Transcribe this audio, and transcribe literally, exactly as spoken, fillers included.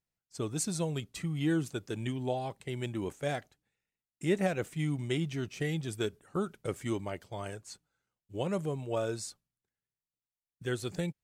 So this is only two years that the new law came into effect. It had a few major changes that hurt a few of my clients. One of them was there's a thing